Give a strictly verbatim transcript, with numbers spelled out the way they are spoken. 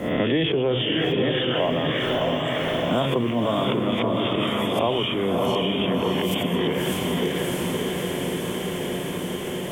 Dzieje się rzecz niesłychana. Miasto wygląda na to, stało się